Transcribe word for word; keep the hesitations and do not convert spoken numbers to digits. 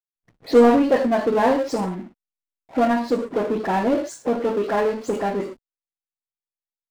Su hábitat natural son: zonas subtropicales o tropicales secas de